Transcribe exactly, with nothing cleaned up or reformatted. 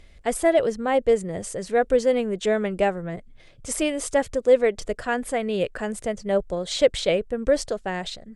I said it was my business, as representing the German government, to see the stuff delivered to the consignee at Constantinople shipshape and Bristol fashion.